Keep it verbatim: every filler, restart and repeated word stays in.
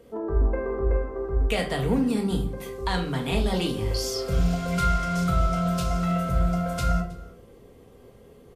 Catalunya nit, amb Manel Elias.